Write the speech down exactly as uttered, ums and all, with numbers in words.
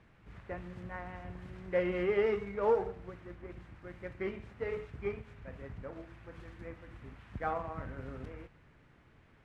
And they over the river to beat the sheep, but it's over the river to Charlie.